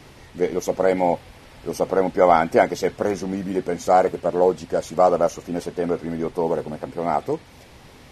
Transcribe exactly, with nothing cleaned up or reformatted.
Beh, lo sapremo, lo sapremo più avanti, anche se è presumibile pensare che per logica si vada verso fine settembre, primi di ottobre come campionato.